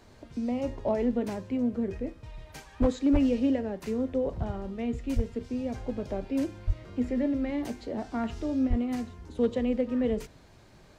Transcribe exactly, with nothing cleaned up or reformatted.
मैं एक ऑयल बनाती हूँ घर पे, मोस्टली मैं यही लगाती हूँ, तो आ, मैं इसकी रेसिपी आपको बताती हूँ। इसी दिन मैं अच्छा आज तो मैंने आज सोचा नहीं था कि मैं रेसिपी